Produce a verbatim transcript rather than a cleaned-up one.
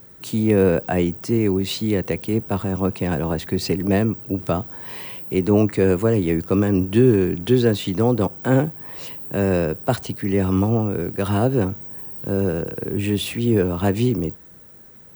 qui euh, a été aussi attaqué par un requin. Alors, est-ce que c'est le même ou pas? Et donc, euh, voilà, il y a eu quand même deux, deux incidents, dont un euh, particulièrement euh, grave. Euh, je suis euh, ravi, mais